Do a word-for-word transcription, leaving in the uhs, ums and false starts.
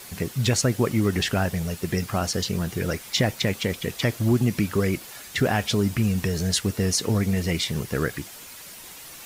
Okay, just like what you were describing, like the bid process you went through, like check, check, check, check, check. Wouldn't it be great to actually be in business with this organization with the Rippy?